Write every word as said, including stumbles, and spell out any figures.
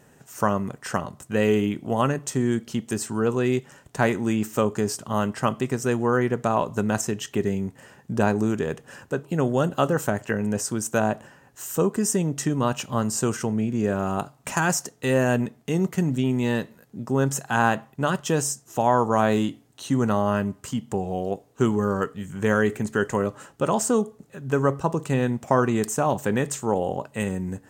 from Trump. They wanted to keep this really tightly focused on Trump because they worried about the message getting diluted. But, you know, one other factor in this was that focusing too much on social media cast an inconvenient glimpse at not just far-right QAnon people who were very conspiratorial, but also the Republican Party itself and its role in